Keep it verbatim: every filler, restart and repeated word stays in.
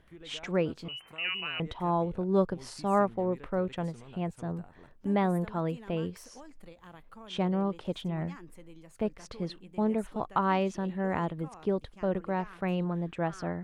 straight and tall, with a look of sorrowful reproach on his handsome, melancholy face. General Kitchener fixed his wonderful eyes on her out of his gilt photograph frame on the dresser.